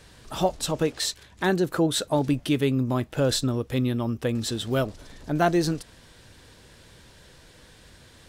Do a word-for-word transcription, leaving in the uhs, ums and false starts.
hot topics, and of course I'll be giving my personal opinion on things as well. And that isn't